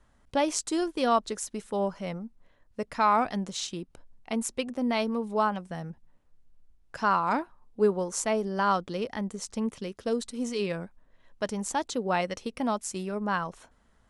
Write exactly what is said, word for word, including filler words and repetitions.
Place two of the objects before him, the car and the sheep, and speak the name of one of them. Car, we will say loudly and distinctly close to his ear, but in such a way that he cannot see your mouth.